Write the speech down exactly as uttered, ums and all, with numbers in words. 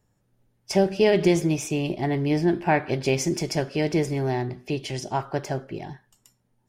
Tokyo DisneySea, an amusement park adjacent to Tokyo Disneyland, features Aquatopia.